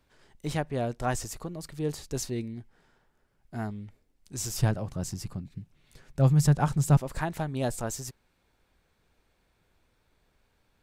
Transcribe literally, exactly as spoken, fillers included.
Ich habe ja dreißig Sekunden ausgewählt, deswegen ähm, ist es hier halt auch dreißig Sekunden. Darauf müsst ihr halt achten, es darf auf keinen Fall mehr als dreißig Sekunden